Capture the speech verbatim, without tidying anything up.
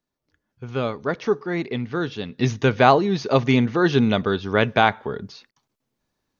The retrograde inversion is the values of the inversion numbers read backwards.